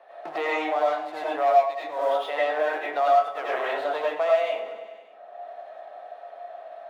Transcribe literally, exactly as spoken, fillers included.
They want to drop the gold standard, if not, the reason they playing.